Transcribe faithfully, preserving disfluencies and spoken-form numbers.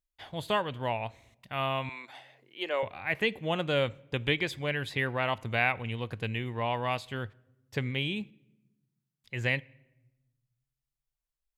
We'll start with Raw. Um, you know, I think one of the the biggest winners here right off the bat when you look at the new Raw roster, to me, is An-